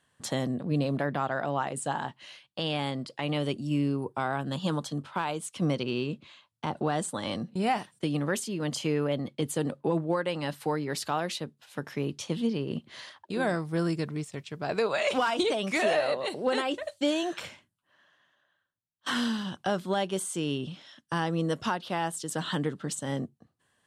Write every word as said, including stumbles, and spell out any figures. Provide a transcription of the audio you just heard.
And we named our daughter Eliza. And I know that you are on the Hamilton Prize Committee at Wesleyan, yeah, the university you went to, and it's an awarding a four-year scholarship for creativity. You are a really good researcher, by the way. Why, thank good. you. When I think of legacy, I mean, the podcast is one hundred percent